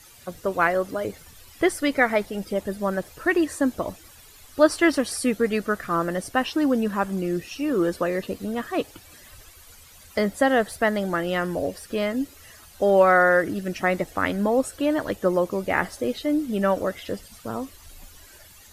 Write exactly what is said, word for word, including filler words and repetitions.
of the wildlife. This week our hiking tip is one that's pretty simple. Blisters are super duper common, especially when you have new shoes while you're taking a hike. Instead of spending money on Moleskine, or even trying to find Moleskine at like the local gas station, you know it works just as well?